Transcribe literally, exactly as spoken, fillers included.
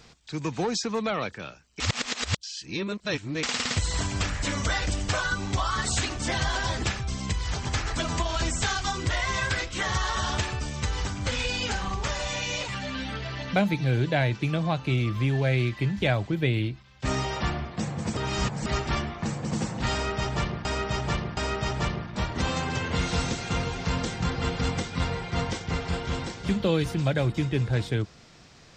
To the Voice of America. Direct from Washington, the Voice of America, vê o a. Ban Việt ngữ Đài Tiếng nói Hoa Kỳ vê o a kính chào quý vị. Chúng tôi xin mở đầu chương trình thời sự